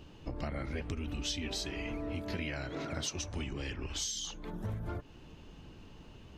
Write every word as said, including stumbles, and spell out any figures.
para reproducirse y criar a sus polluelos.